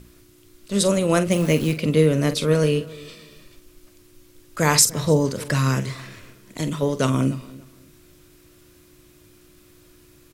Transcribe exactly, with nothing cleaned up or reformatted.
There's only one thing that you can do, and that's really grasp a hold of God and hold on.